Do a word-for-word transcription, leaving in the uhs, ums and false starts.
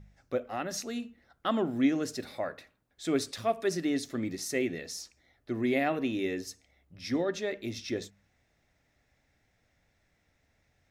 But honestly, I'm a realist at heart. So as tough as it is for me to say this, the reality is Georgia is just